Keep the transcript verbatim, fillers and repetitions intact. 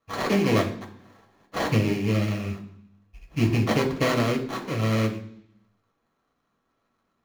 similar. So uh, you can check that out. Uh,